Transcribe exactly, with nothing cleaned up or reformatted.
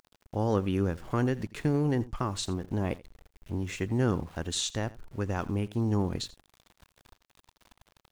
All of you have hunted the coon and possum at night, and you should know how to step without making noise.